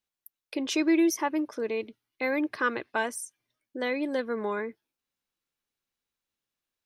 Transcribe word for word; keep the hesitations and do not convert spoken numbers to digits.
Contributors have included Erin Cometbus, Larry Livermore.